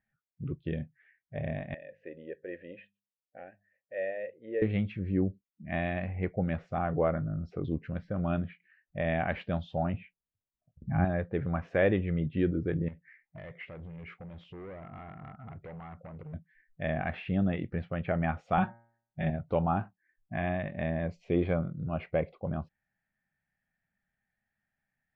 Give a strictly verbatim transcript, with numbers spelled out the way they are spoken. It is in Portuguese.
do que é, seria previsto, tá? É, e a gente viu é, recomeçar agora, né, nessas últimas semanas é, as tensões. Ah, teve uma série de medidas ali é, que os Estados Unidos começou a, a tomar contra é, a China e principalmente ameaçar é, tomar, é, é, seja no aspecto comercial